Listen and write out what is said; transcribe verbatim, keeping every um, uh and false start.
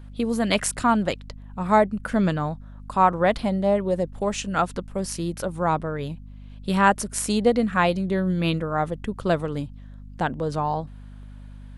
He was an ex-convict, a hardened criminal, caught red-handed with a portion of the proceeds of robbery. He had succeeded in hiding the remainder of it too cleverly. That was all.